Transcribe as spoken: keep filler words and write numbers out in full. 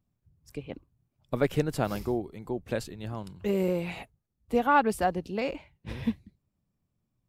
skal hen. Og hvad kendetegner en god, en god plads inde i havnen? Øh, det er rart, hvis der er lidt lag.